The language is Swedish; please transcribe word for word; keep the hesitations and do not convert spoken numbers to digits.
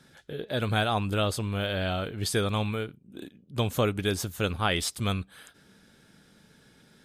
är de här andra som är vid sidan om, de förbereder sig för en heist, men